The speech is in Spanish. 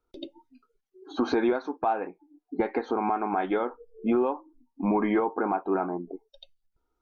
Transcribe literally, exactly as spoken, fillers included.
Sucedió a su padre, ya que su hermano mayor, Udo, murió prematuramente.